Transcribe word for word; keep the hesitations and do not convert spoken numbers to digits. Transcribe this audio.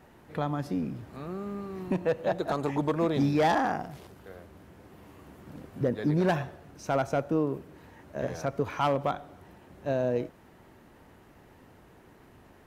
reklamasi. Hmm, itu kantor gubernur ini? Iya. Oke. Dan jadi, inilah salah satu uh, ya. satu hal Pak uh,